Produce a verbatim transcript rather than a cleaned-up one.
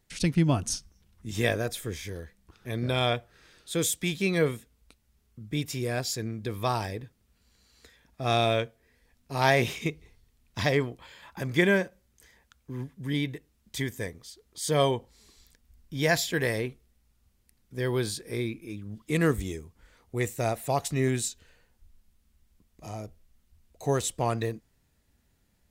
interesting few months. Yeah, that's for sure. And uh, so speaking of B T S and Divide, uh, I, I, I'm gonna read two things. So yesterday there was a, a interview with uh, Fox News uh, correspondent